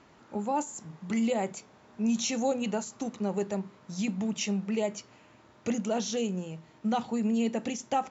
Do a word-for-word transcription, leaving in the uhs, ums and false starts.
У вас, блядь, ничего не доступно в этом ебучем, блядь, предложении. Нахуй мне эта приставка